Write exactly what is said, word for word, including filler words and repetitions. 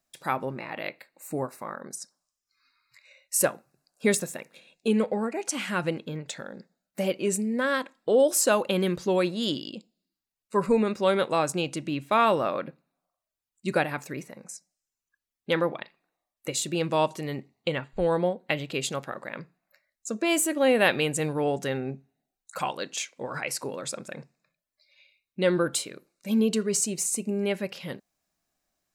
problematic for farms. So here's the thing. In order to have an intern that is not also an employee for whom employment laws need to be followed, you got to have three things. Number one, they should be involved in an, in a formal educational program. So basically that means enrolled in college or high school or something. Number two, they need to receive significant